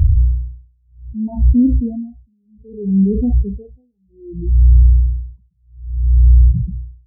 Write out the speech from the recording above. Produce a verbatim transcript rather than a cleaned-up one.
Nací tiene ascendencia irlandesa, escocesa y alemana.